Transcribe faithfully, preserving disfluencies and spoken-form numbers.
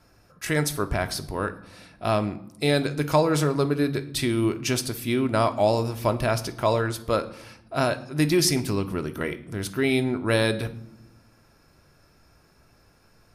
transfer pack support. Um, and the colors are limited to just a few, not all of the Funtastic colors, but uh, they do seem to look really great. There's green, red,